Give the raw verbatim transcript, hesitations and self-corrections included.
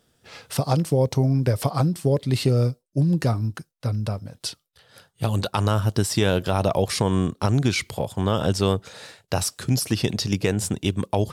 Verantwortung, der verantwortliche Umgang dann damit. Ja, und Anna hat es hier gerade auch schon angesprochen, ne? Also dass künstliche Intelligenzen eben auch